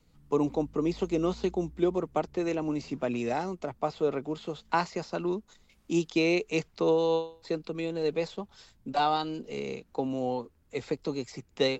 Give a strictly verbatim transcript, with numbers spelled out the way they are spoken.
por un compromiso que no se cumplió por parte de la municipalidad, un traspaso de recursos hacia salud, y que estos cientos millones de pesos daban eh, como efecto que existe